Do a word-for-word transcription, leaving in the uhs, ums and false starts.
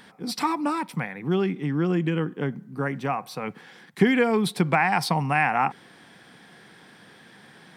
it was top notch, man. He really, he really did a, a great job. So kudos to Bass on that. I,